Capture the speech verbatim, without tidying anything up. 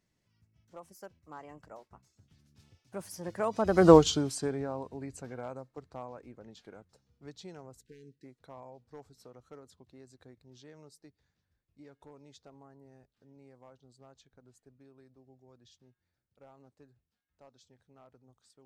Profesor Marijan Kropa. Profesore Kropa, dobrodošli u serijal Lica grada portala Ivanić Grad. Većina vas pamti kao profesora hrvatskog jezika i književnosti, iako ništa manje nije važno znači kada ste bili dugogodišnji ravnatelj tadašnjeg Narodnog sveučilišta